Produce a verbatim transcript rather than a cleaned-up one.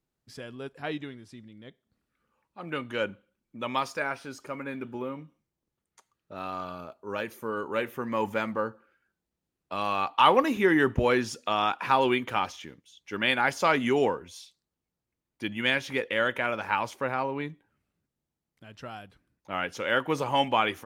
said, Let, how are you doing this evening, Nick? I'm doing good. The mustache is coming into bloom. Uh, right for right for Movember. Uh, I want to hear your boys' uh, Halloween costumes. Jermaine, I saw yours. Did you manage to get Eric out of the house for Halloween? I tried. All right, so Eric was a homebody for